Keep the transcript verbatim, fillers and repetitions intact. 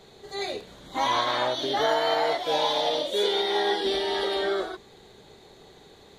Three. Happy birthday to you.